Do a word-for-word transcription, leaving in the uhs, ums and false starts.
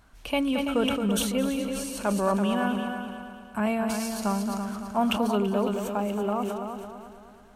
Can you put Musiri Subramanian Iyer's song onto the lo-fi love?